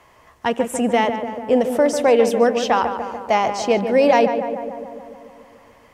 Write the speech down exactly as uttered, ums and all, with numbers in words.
I could see that in the first writer's workshop, that she had great ideas.